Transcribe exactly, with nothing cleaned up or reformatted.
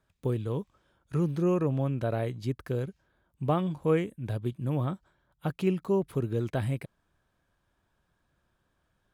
ᱯᱳᱭᱞᱳ ᱨᱩᱫᱨᱚ ᱨᱚᱢᱚᱱ ᱫᱟᱨᱟᱭ ᱡᱤᱛᱠᱟᱹᱨ ᱵᱟᱝ ᱦᱳᱭ ᱫᱷᱟᱹᱵᱤᱡ ᱱᱚᱣᱟ ᱟᱹᱠᱤᱞ ᱠᱚ ᱯᱷᱩᱨᱜᱟᱹᱞ ᱛᱟᱦᱮᱸ ᱠᱟᱱᱟ ᱾